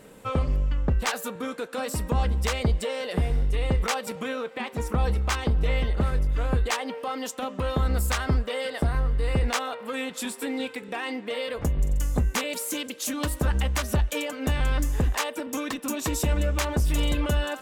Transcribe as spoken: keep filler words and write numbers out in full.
Я забыл, какой сегодня день недели. Вроде было пятница, вроде понедельник. Я не помню, что было на самом деле, но в чувства никогда не верю. Убей в себе чувства, это взаимно. Это будет лучше, чем в любом из фильмов.